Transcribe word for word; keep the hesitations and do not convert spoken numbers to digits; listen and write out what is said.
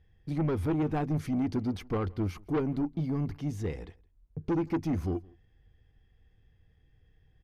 e uma variedade infinita de desportos quando e onde quiser. Aplicativo